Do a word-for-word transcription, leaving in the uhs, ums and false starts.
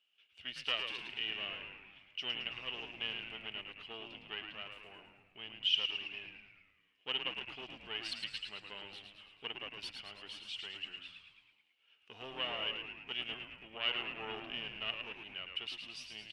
Three stops to the A-line, joining a huddle of men and women on a cold and gray platform, wind shuttling in. What about the cold embrace speaks to my bones? What about this Congress of strangers? The whole ride, letting the wider world in, not looking up, just listening